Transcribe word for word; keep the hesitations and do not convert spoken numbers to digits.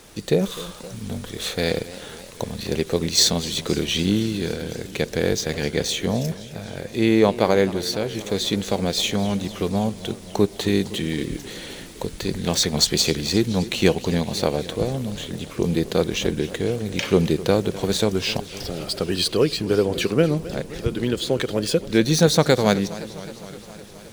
Donc j'ai fait, comme on disait à l'époque, licence musicologie, euh, CAPES, agrégation. Euh, et en parallèle de ça, j'ai fait aussi une formation diplômante côté du côté de l'enseignement spécialisé, donc qui est reconnu au conservatoire. Donc j'ai le diplôme d'état de chef de chœur et le diplôme d'état de professeur de chant. C'est un, c'est un bel historique, c'est une belle aventure humaine. Hein. Ouais. De mille neuf cent quatre-vingt-dix-sept. De dix-neuf cent quatre-vingt-dix.